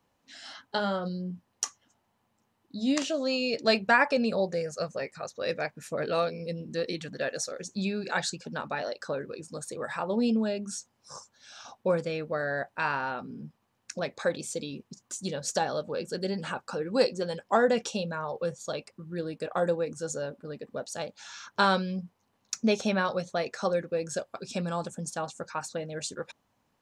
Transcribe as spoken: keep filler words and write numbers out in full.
Um, usually, like, back in the old days of, like, cosplay, back before long in the age of the dinosaurs, you actually could not buy, like, colored wigs unless they were Halloween wigs, or they were, um, like, Party City, you know, style of wigs. Like, they didn't have colored wigs. And then Arda came out with, like, really good, Arda Wigs is a really good website. Um, they came out with, like, colored wigs that came in all different styles for cosplay, and they were super